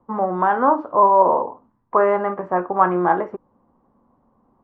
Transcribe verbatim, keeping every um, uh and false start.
como humanos o pueden empezar como animales.